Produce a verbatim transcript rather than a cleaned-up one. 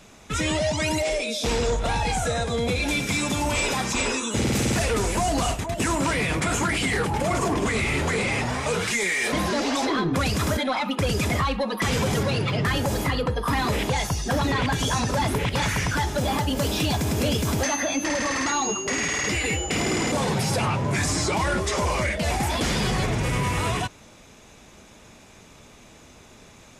To every nation, nobody's ever made me feel the way that you do. Better roll up your rim, cause we're here for the win, win again. This is the I bring, I put it on everything, and I will retire with the ring, and I will retire with the crown. Yes, no I'm not lucky, I'm blessed. Yes, clap for the heavyweight champ, me, but I couldn't do it all alone. Get it, won't stop, this is our time.